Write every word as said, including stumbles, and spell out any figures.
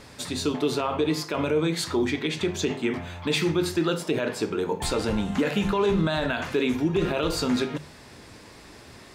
Jsou to záběry z kamerových zkoušek ještě předtím, než vůbec tyhle ty herci byli obsazený. Jakýkoliv jména, který Woody Harrelson řekne